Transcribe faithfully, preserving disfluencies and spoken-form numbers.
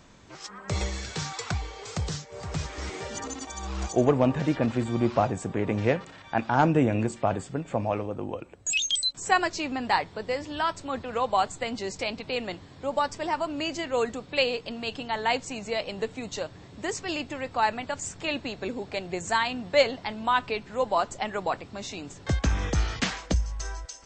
Over one hundred thirty countries will be participating here, and I am the youngest participant from all over the world. Some achievement that, but there's lots more to robots than just entertainment. Robots will have a major role to play in making our lives easier in the future. This will lead to requirement of skilled people who can design, build and market robots and robotic machines.